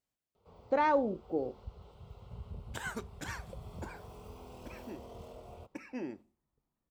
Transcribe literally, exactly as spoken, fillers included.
Trauco.